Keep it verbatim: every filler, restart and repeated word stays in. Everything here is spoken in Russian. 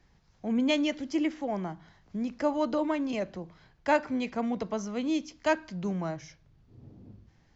у меня нету телефона, никого дома нету, как мне кому то позвонить, как ты думаешь?